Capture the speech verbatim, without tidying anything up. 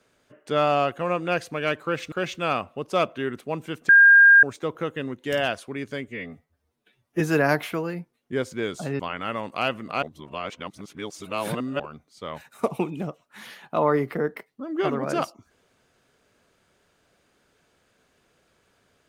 Uh, coming up next, my guy Krishna. Krishna, what's up, dude? It's one fifteen. We're still cooking with gas. What are you thinking? Is it actually? Yes, it is. I Fine. I don't. I haven't. I dumps in this field. So. Oh no. How are you, Kirk? I'm good. Otherwise. What's up?